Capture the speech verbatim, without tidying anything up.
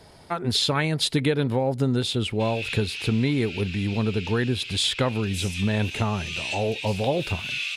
And science to get involved in this as well? Because to me, it would be one of the greatest discoveries of mankind all, of all time.